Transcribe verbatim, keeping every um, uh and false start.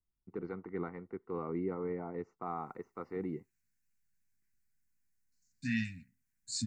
Interesante que la gente todavía vea esta, esta serie. Sí, sí,